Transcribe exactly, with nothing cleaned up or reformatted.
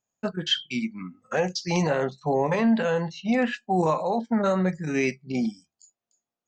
geschrieben, als ihn ein Freund ein Vierspur-Aufnahmegerät lieh.